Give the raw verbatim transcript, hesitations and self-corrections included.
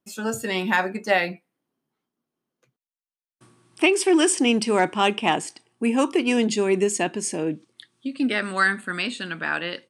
Thanks for listening. Have a good day. Thanks for listening to our podcast. We hope that you enjoyed this episode. You can get more information about it